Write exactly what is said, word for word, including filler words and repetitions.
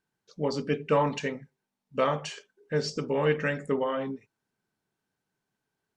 It was a bit daunting, but, as the boy drank the wine,